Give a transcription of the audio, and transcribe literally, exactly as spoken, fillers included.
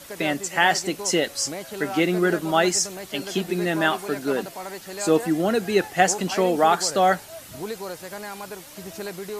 fantastic tips for getting rid of mice and keeping them out for good. So if you want to be a pest control rock star,